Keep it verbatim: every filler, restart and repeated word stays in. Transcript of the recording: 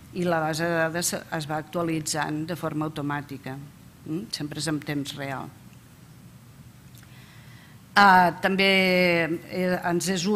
i la base de dades es va actualitzant de forma automàtica, sempre és en temps real. També ens és